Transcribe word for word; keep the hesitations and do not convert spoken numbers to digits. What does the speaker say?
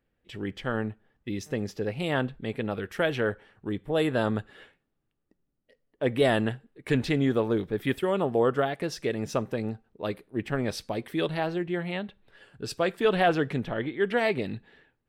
to return these things to the hand, make another treasure, replay them, again, continue the loop. If you throw in a Lordrakis getting something like returning a Spikefield Hazard to your hand, the Spikefield Hazard can target your dragon